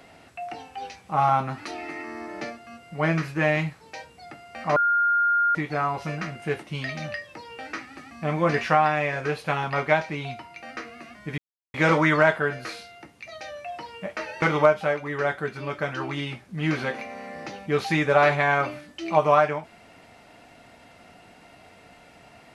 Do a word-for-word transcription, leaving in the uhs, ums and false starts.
on Wednesday, two thousand fifteen. And I'm going to try uh, this time. I've got the, if you go to Wii Records, go to the website Wii Records and look under Wii Music, you'll see that I have, although I don't